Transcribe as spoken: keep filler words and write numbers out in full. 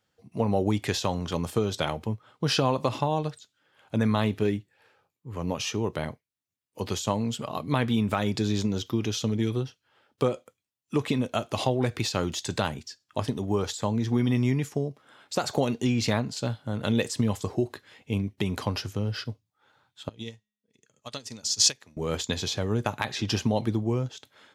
one of my weaker songs on the first album was Charlotte the Harlot. And then maybe, well, I'm not sure about other songs. Maybe Invaders isn't as good as some of the others. But looking at the whole episodes to date, I think the worst song is Women in Uniform. So that's quite an easy answer and, and lets me off the hook in being controversial. So, yeah, I don't think that's the second worst necessarily. That actually just might be the worst.